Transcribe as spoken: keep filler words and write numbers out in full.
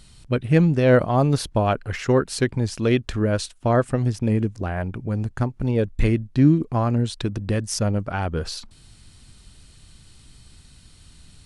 But him there on the spot a short sickness laid to rest far from his native land, when the company had paid due honours to the dead son of Abas.